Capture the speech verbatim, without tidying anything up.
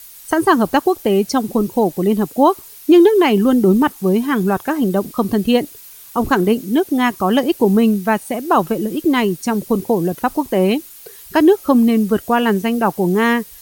sẵn sàng hợp tác quốc tế trong khuôn khổ của Liên Hợp Quốc, nhưng nước này luôn đối mặt với hàng loạt các hành động không thân thiện. Ông khẳng định nước Nga có lợi ích của mình và sẽ bảo vệ lợi ích này trong khuôn khổ luật pháp quốc tế. Các nước không nên vượt qua làn ranh đỏ của Nga,